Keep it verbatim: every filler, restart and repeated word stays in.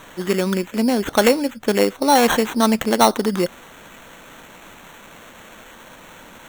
Eu dei um livro primeiro, escolhi um livro pra ler e falei, ah, eu achei esse nome aqui legal todo dia.